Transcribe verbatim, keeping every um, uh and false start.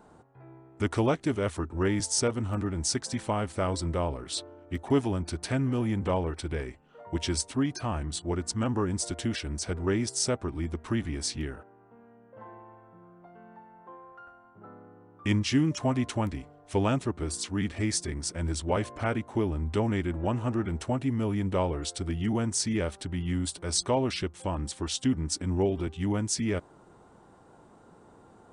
The collective effort raised seven hundred sixty-five thousand dollars, equivalent to ten million dollars today, which is three times what its member institutions had raised separately the previous year. In June twenty twenty, philanthropists Reed Hastings and his wife Patty Quillen donated one hundred twenty million dollars to the U N C F to be used as scholarship funds for students enrolled at U N C F.